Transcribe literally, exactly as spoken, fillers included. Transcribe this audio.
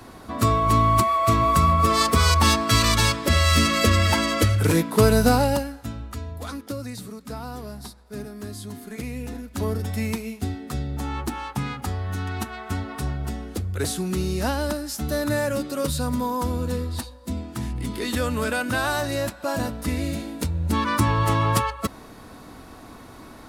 Recuerda cuánto disfrutabas verme sufrir por ti. Presumías tener otros amores y que yo no era nadie para ti.